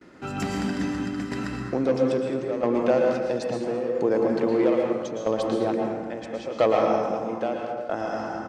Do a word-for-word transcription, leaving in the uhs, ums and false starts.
Un dels objectius de la unitat és també poder contribuir a la formació de l'estudiant. És per això que la unitat